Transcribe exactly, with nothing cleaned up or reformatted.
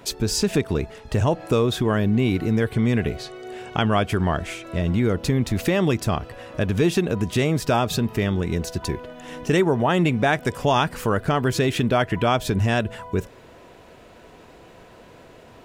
specifically to help those who are in need in their communities. I'm Roger Marsh, and you are tuned to Family Talk, a division of the James Dobson Family Institute. Today we're winding back the clock for a conversation Doctor Dobson had with